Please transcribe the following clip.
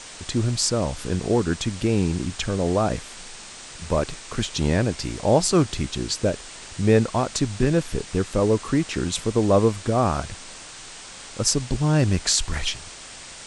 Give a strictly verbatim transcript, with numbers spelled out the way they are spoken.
to himself in order to gain eternal life. But Christianity also teaches that men ought to benefit their fellow creatures for the love of God. A sublime expression.